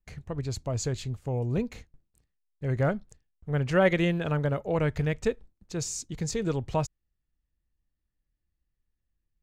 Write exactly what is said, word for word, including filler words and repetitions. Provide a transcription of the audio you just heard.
probably just by searching for link. There we go. I'm going to drag it in and I'm going to auto connect it. Just, you can see a little plus